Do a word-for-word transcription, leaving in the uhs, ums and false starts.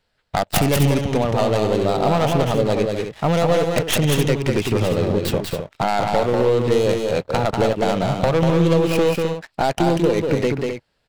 Thriller movie তোমার ভালো লাগে বলবা, আমার আসলে ভালো লাগে। আমার আবার অ্যাকশন মুভিটা একটু বেশি ভালো লাগে বুঝছো। আর হরর যে খারাপ লাগে তা না, হরর মুভিগুলো অবশ্য কি বলবো একটু দেখলে